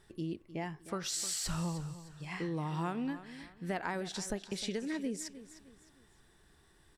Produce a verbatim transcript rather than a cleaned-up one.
eat yeah. for so yeah. long that I was just like, if she doesn't have these